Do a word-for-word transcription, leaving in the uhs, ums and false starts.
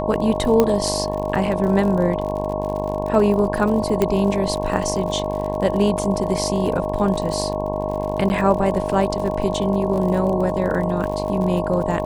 What you told us, I have remembered, how you will come to the dangerous passage that leads into the Sea of Pontus, and how by the flight of a pigeon you will know whether or not you may go that